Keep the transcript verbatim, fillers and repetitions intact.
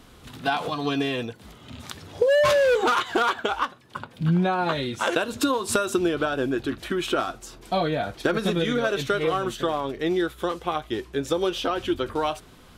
That one went in. Nice. That still says something about him that took two shots. Oh yeah. That means if you had a Stretch Armstrong in your front pocket and someone shot you with a cross